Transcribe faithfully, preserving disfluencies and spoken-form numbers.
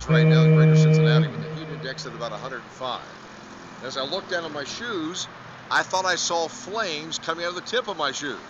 Right now in Greater Cincinnati with a heat index of about one hundred five. As I looked down at my shoes, I thought I saw flames coming out of the tip of my shoes.